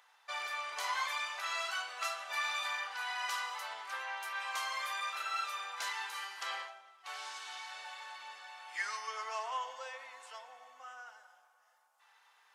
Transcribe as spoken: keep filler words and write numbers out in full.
You were always on my